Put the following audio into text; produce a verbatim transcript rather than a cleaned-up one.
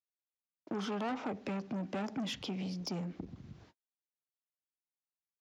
У жирафа пятна, пятнышки везде.